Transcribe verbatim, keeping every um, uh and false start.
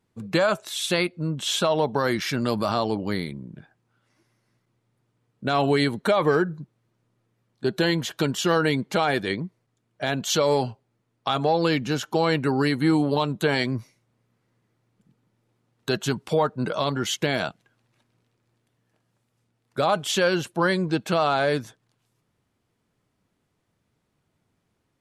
death Satan's celebration of Halloween. Now, we've covered the things concerning tithing, and so I'm only just going to review one thing that's important to understand. God says, bring the tithe